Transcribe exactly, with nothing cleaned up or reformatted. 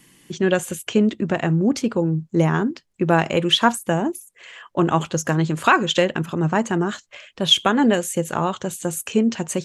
Nicht nur, dass das Kind über Ermutigung lernt, über, ey, du schaffst das und auch das gar nicht in Frage stellt, einfach immer weitermacht. Das Spannende ist jetzt auch, dass das Kind tatsächlich